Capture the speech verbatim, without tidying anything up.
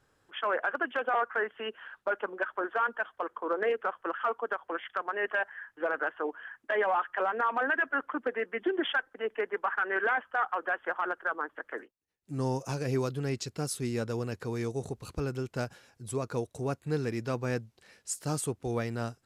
شوی هغه د جزا ورکړل شي بلکې موږ خپل ځان ته خپل کورنۍ ته خپل خلکو ته خپل شتمنۍ ته ضرر رسو دا یو عاقلانه عمل نه دی بلکې په دې بدون د شک په دې کې د بهرنیو لاسته او داسې حالت رامنځته کوي. نو هغه هیوادونه چې تاسو یادونه کوئ هغه خو په خپل دلته ځواک او قوت نه لري دا باید ستاسو په وینا